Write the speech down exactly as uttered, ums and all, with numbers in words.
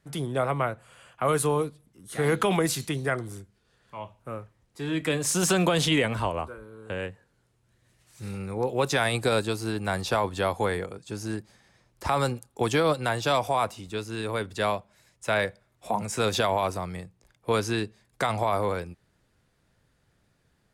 订饮料，他们还会说可以跟我们一起订这样子。哦，嗯，就是跟师生关系良好啦。对对 对, 对。嗯，我我讲一个就是南校比较会有，就是他们我觉得南校的话题就是会比较在黄色笑话上面，或者是干话会很。